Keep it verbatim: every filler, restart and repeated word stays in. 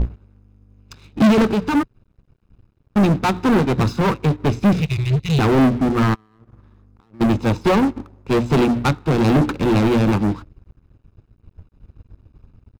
Y de lo que estamos un impacto en lo que pasó específicamente en la última administración, que es el impacto de la L U C en la vida de las mujeres.